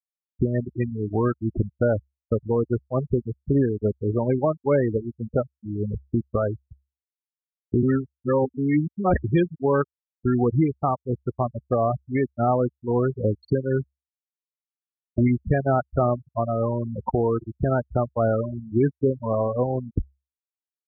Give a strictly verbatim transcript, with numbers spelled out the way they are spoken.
stand in your word, we confess. But Lord, this one thing is clear, that there's only one way that we can come to you, and it's through Christ. We reflect his work through what he accomplished upon the cross. We acknowledge, Lord, as sinners, we cannot come on our own accord. We cannot come by our own wisdom or our own